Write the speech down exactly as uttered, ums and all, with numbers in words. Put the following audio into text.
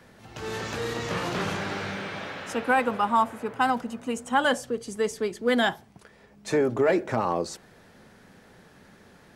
So Greg, on behalf of your panel, could you please tell us which is this week's winner? Two great cars.